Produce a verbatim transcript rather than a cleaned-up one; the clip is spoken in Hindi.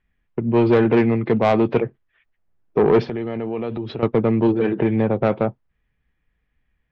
फिर बुज एल्ड्रिन उनके बाद उतरे, तो इसलिए मैंने बोला दूसरा कदम बुज एल्ड्रिन ने रखा था।